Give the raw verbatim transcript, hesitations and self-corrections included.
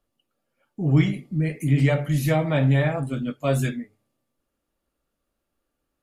Oui, mais il y a plusieurs manières de ne pas aimer.